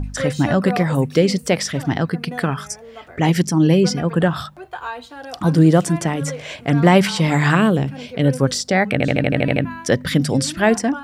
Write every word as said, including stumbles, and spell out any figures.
Het geeft mij elke keer hoop. Deze tekst geeft mij elke keer kracht. Blijf het dan lezen, elke dag. Al doe je dat een tijd. En blijf het je herhalen. En het wordt sterk en het begint te ontspruiten.